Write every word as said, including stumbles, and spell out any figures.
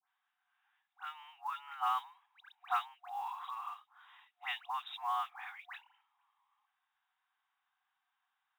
Ang Wenlang, Ang Bohe, and Osma American.